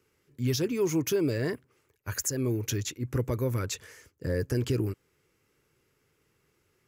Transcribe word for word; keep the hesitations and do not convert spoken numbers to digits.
Jeżeli już uczymy, a chcemy uczyć i propagować ten kierunek,